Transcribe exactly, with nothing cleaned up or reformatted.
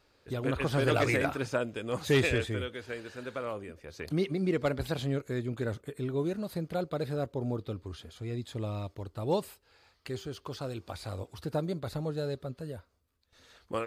y algunas Espero cosas de la vida. Espero que sea interesante, ¿no? Sí, sí, sí. Espero que sea interesante para la audiencia, sí. Mi, mire, para empezar, señor eh, Junqueras, el gobierno central parece dar por muerto el procés. Hoy ha dicho la portavoz que eso es cosa del pasado. ¿Usted también pasamos ya de pantalla? Bueno,